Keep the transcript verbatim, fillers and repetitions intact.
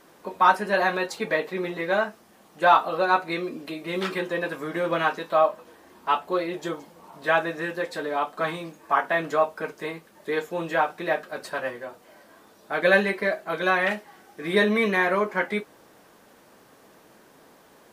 को पाँच हज़ार एम एच की बैटरी मिलेगा। जो अगर आप गेम गेमिंग खेलते हैं ना तो वीडियो बनाते तो आप, आपको ये जो ज़्यादा देर तक चलेगा। आप कहीं पार्ट टाइम जॉब करते हैं तो ये फ़ोन जो आपके लिए अच्छा रहेगा। अगला लेकर अगला है रियलमी नैरो थर्टी